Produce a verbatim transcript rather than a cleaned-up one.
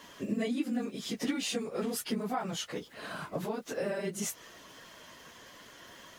наивным и хитрющим русским Иванушкой. Вот э, действительно.